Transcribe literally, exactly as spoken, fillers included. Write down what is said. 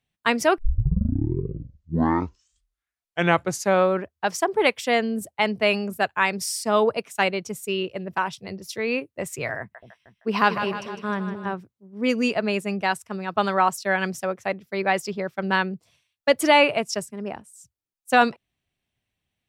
I'm so with an episode of some predictions and things that I'm so excited to see in the fashion industry this year. We have a ton of really amazing guests coming up on the roster, and I'm so excited for you guys to hear from them. But today, it's just going to be us. So I'm